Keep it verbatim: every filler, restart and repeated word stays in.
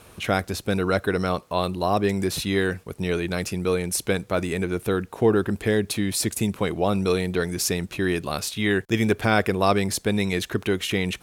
On track to spend a record amount on lobbying this year, with nearly nineteen billion dollars spent by the end of the third quarter compared to sixteen point one million dollars during the same period last year. Leading the pack in lobbying spending is crypto exchange